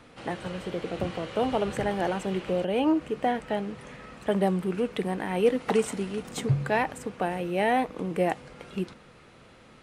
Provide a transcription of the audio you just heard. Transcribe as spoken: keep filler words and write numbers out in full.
Nah, kalau sudah dipotong-potong, kalau misalnya nggak langsung digoreng, kita akan rendam dulu dengan air, beri sedikit cuka supaya nggak hitam.